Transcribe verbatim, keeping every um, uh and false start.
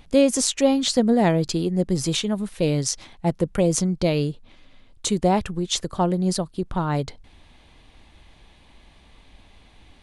There is a strange similarity in the position of affairs at the present day to that which the colonies occupied.